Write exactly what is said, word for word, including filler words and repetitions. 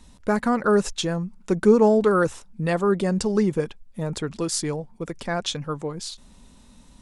Back on Earth, Jim. The good old Earth. Never again to leave it, answered Lucille, with a catch in her voice.